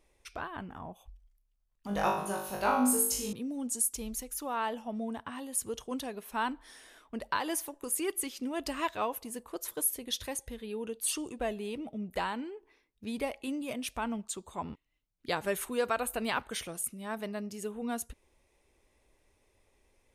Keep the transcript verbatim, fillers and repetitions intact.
sparen auch. Und auch unser Verdauungssystem, Immunsystem, Sexualhormone, alles wird runtergefahren und alles fokussiert sich nur darauf, diese kurzfristige Stressperiode zu überleben, um dann wieder in die Entspannung zu kommen. Ja, weil früher war das dann ja abgeschlossen, ja, wenn dann diese Hungers